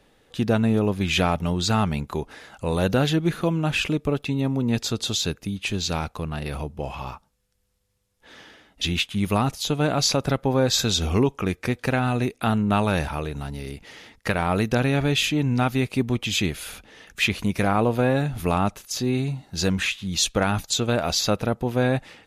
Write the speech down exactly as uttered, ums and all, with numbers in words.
ti Danielovi žádnou záminku, leda, že bychom našli proti němu něco, co se týče zákona jeho Boha. Říští vládcové a satrapové se zhlukli ke králi a naléhali na něj. Králi Darjaveši, navěky buď živ. Všichni králové, vládci, zemští správcové a satrapové,